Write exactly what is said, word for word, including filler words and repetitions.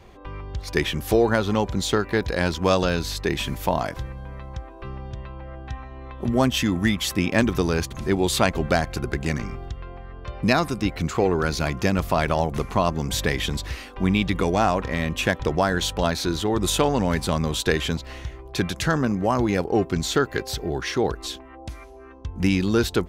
Station four has an open circuit, as well as Station five. Once you reach the end of the list, it will cycle back to the beginning. Now that the controller has identified all of the problem stations, we need to go out and check the wire splices or the solenoids on those stations to determine why we have open circuits or shorts. The list of